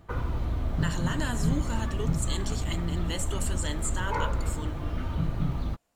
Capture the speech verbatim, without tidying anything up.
Nach langer Suche hat Lutz endlich einen Investor für sein Start-up gefunden.